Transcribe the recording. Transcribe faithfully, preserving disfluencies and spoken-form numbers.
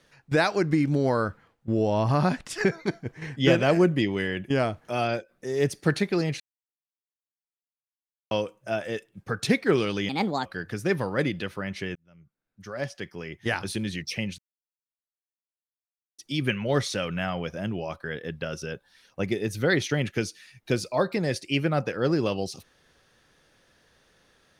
That would be more what? Yeah, that would be weird. Yeah. Uh, it's particularly interesting. Oh, uh, it particularly in Endwalker, because they've already differentiated them drastically. Yeah. As soon as you change, even more so now with Endwalker, it, it does it. Like it, it's very strange because because Arcanist, even at the early levels,